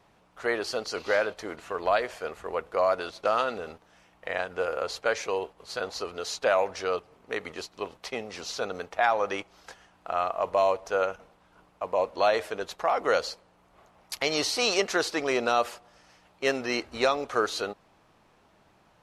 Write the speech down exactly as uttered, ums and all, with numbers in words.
create a sense of gratitude for life and for what God has done, and and a, a special sense of nostalgia, maybe just a little tinge of sentimentality uh, about uh, about life and its progress. And you see, interestingly enough, in the young person,